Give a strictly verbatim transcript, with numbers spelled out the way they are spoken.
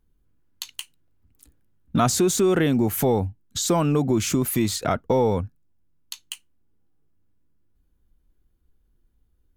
Na so so rain go fall, sun no go show face at all.